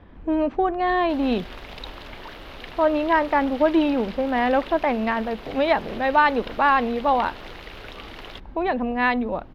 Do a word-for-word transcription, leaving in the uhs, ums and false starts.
มึงพูดง่ายดิตอนนี้งานการกูก็ดีอยู่ใช่ไหมแล้วก็แต่งงานไปกูไม่อยากเป็นแม่บ้านอยู่กับบ้านนี้เปล่าอ่ะกูอยากทำงานอยู่อ่ะ